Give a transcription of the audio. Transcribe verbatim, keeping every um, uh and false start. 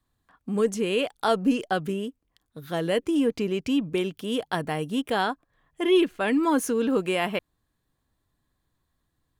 مجھے ابھی ابھی غلط یوٹیلیٹی بل کی ادائیگی کا ری فنڈ موصول ہو گیا ہے۔